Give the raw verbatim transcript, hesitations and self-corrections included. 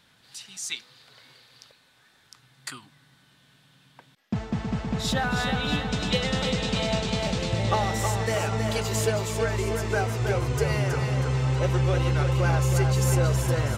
ที่สิบกูใช่ Oh snap, get yourselves ready, it's about to go down. Everybody in our class, sit yourselves down.